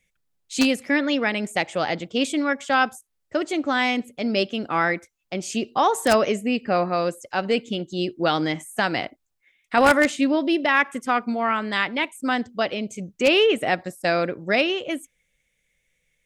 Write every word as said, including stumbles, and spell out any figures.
She is currently running sexual education workshops, coaching clients, and making art. And she also is the co-host of the Kinky Wellness Summit. However, she will be back to talk more on that next month. But in today's episode, Ray is